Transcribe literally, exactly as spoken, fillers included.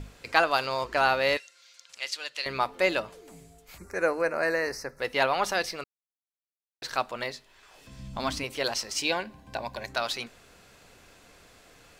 Calva, cada vez él suele tener más pelo. Pero bueno, él es especial. Vamos a ver si no es japonés. Vamos a iniciar la sesión. Estamos conectados sin...